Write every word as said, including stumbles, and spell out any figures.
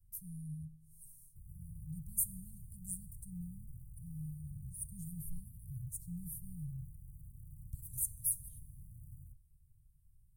de ne pas savoir exactement euh, ce que je veux faire, et ce qui me fait euh, pas forcément sourire.